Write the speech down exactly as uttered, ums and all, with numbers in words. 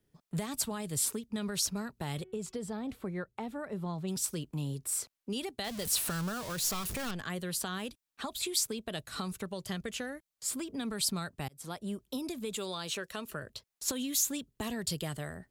That's why the Sleep Number Smart Bed is designed for your ever-evolving sleep needs. Need a bed that's firmer or softer on either side? Helps you sleep at a comfortable temperature? Sleep Number Smart Beds let you individualize your comfort, so you sleep better together.